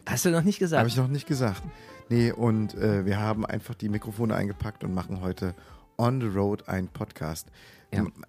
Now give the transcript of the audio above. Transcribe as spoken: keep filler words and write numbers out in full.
Hast du noch nicht gesagt? Habe ich noch nicht gesagt. Nee, und äh, wir haben einfach die Mikrofone eingepackt und machen heute on the road einen Podcast. Ja.